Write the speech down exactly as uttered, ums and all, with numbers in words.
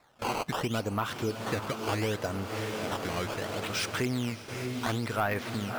Thema gemacht wird, ist ja für alle dann also Springen, angreifen,